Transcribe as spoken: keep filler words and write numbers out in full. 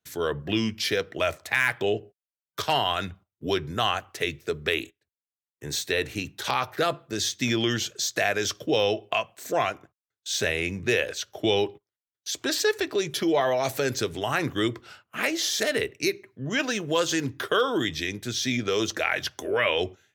for a blue chip left tackle, Khan would not take the bait. Instead, he talked up the Steelers' status quo up front, saying this, quote, specifically to our offensive line group, I said it. It really was encouraging to see those guys grow